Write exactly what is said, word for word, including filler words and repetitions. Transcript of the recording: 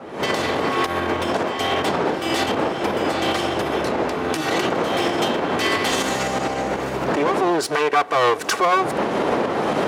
The oval is made up of twelve